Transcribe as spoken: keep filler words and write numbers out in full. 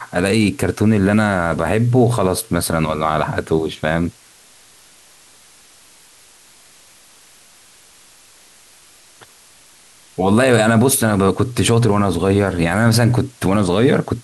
الاقي الكرتون اللي انا بحبه وخلاص مثلا، ولا ما لحقتوش، فاهم. والله انا بص، انا ب- كنت شاطر وانا صغير، يعني انا مثلا كنت وانا صغير كنت